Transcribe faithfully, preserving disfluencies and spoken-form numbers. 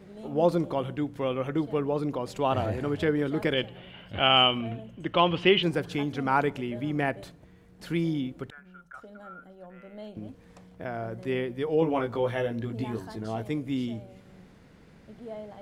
wasn't called Hadoop World, or Hadoop World wasn't called Strata, you know, whichever you look at it. Um, the conversations have changed dramatically. We met three potential customers. Uh, they, they all want to go ahead and do deals, you know. I think the